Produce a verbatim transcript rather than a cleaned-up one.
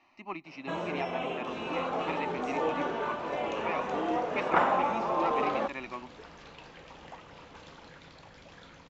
I politici devono venire all'interno di questo, per esempio il diritto di voto europeo. Questo è una misura per rimettere le cose